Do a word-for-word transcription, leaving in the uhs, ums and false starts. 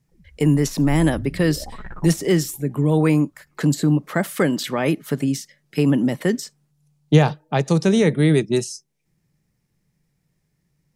in this manner? Because this is the growing consumer preference, right, for these payment methods? Yeah, I totally agree with this.